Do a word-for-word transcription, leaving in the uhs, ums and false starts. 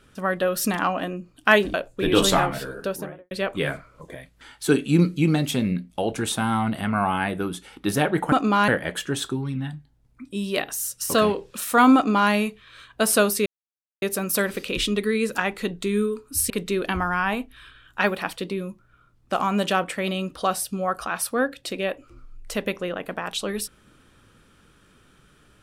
of our dose now, and I uh, we the usually dosimeter, have dosimeters. Right. Yep. Yeah. Okay. So you you mentioned ultrasound, M R I. Those does that require my, extra schooling then? Yes. So okay. From my associates and certification degrees, I could do could do M R I. I would have to do the on-the-job training plus more classwork to get typically like a bachelor's.